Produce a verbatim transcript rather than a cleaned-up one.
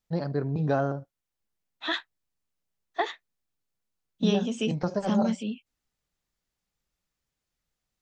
Nek hampir meninggal. Hah? Hah? Iya, iya sih. Sama sih.